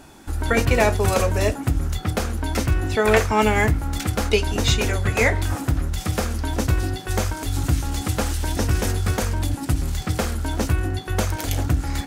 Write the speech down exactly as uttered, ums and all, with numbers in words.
break it up a little bit, throw it on our baking sheet over here.